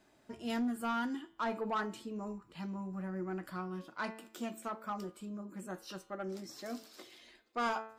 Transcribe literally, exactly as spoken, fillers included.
Amazon. I go on Temu, Temu, whatever you want to call it. I can't stop calling it Temu because that's just what I'm used to. But